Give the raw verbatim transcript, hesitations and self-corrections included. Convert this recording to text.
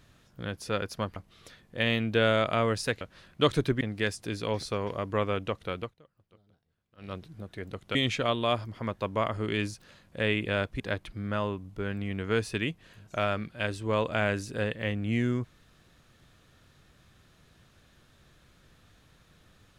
It's uh, it's my plan. And uh, our second doctor to be guest is also a brother doctor. Doctor? Not, not yet doctor. Inshallah, Muhammad Tabba, who is a uh, P at Melbourne University, um, as well as a, a new